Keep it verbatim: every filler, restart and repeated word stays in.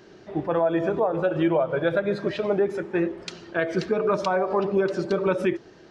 ऊपर वाली से, तो आंसर जीरो आता है। जैसा कि इस क्वेश्चन में देख सकते हैं, x square plus five upon two x square plus six,